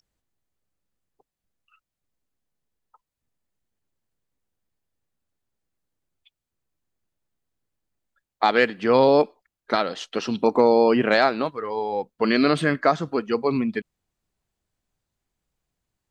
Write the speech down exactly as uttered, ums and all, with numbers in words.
A ver, yo, claro, esto es un poco irreal, ¿no? Pero poniéndonos en el caso, pues yo pues me intento